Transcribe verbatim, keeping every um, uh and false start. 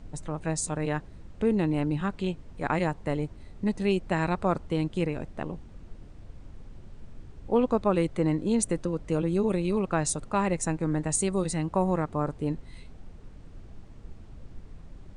professoria Pynnöniemi haki ja ajatteli, nyt riittää raporttien kirjoittelu. Ulkopoliittinen instituutti oli juuri julkaissut kahdeksankymmentäsivuisen kohuraportin,